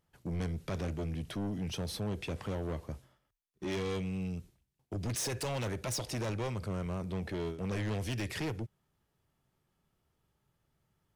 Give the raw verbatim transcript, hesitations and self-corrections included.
ou même pas d'album du tout, une chanson et puis après au revoir quoi. Et euh, au bout de sept ans, on n'avait pas sorti d'album quand même, hein, donc euh, on a eu envie d'écrire beaucoup.